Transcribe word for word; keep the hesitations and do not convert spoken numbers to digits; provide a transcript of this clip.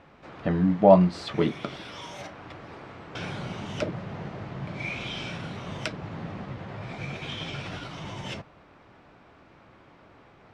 in one sweep.